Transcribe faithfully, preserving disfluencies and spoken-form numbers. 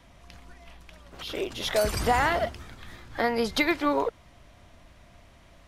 So you just go there, and these two doors.